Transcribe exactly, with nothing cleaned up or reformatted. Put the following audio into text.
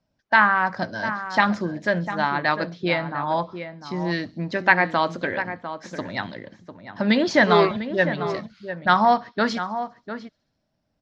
大家可能相处一阵子啊，聊个天，然后其实你就大概知道这个人是怎么样的人，很明显哦，很明显哦。然后尤其然后尤其